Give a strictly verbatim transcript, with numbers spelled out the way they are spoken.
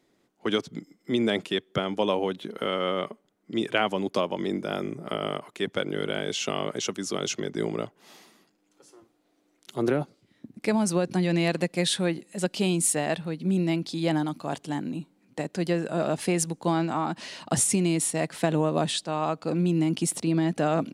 hogy ott mindenképpen valahogy uh, rá van utalva minden uh, a képernyőre és a, és a vizuális médiumra. Köszönöm. Andrea? Nekem az volt nagyon érdekes, hogy ez a kényszer, hogy mindenki jelen akart lenni. Tehát, hogy a, a Facebookon a, a színészek felolvastak, mindenki streamelte a,